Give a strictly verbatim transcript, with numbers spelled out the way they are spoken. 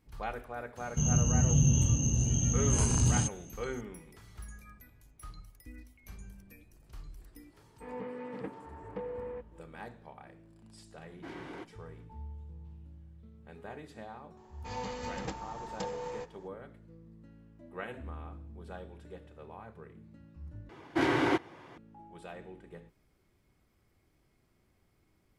Clatter, clatter, clatter, clatter, rattle. Boom, rattle, boom. The magpie stayed in the tree. And that is how Grandpa was able to get to work. Grandma was able to get to the library. Was able to get